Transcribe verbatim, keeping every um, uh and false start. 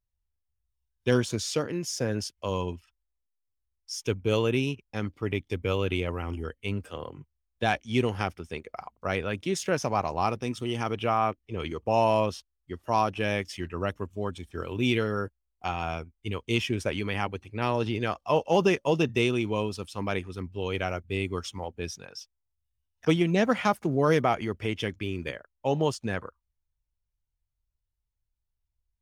there's a certain sense of stability and predictability around your income that you don't have to think about, right? Like you stress about a lot of things when you have a job, you know, your boss, your projects, your direct reports, if you're a leader, uh, you know, issues that you may have with technology, you know, all, all the, all the daily woes of somebody who's employed at a big or small business, but you never have to worry about your paycheck being there. Almost never.